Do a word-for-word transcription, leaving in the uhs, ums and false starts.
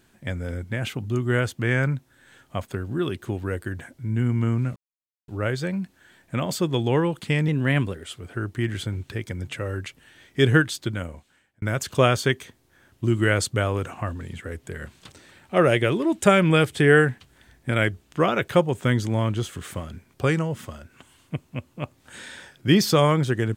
and the Nashville Bluegrass Band off their really cool record, New Moon Rising, and also the Laurel Canyon Ramblers with Herb Peterson taking the charge, It Hurts to Know. And that's classic bluegrass ballad harmonies right there. All right, I got a little time left here, and I brought a couple things along just for fun, plain old fun. These songs are going to